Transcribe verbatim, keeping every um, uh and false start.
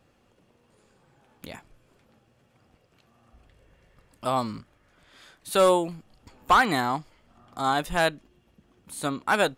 Yeah. Um, so, by now, uh, I've had some, I've had